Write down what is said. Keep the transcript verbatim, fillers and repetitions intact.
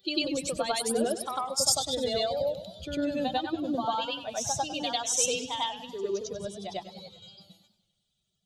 feeling which provides the most powerful suction available to remove venom from the body by sucking it out of the same cavity through which it was injected.